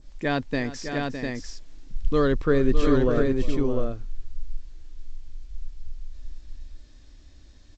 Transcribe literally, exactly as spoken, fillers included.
God thanks. God, God thanks. thanks. Lord, I pray that you'll, uh, that you'll uh,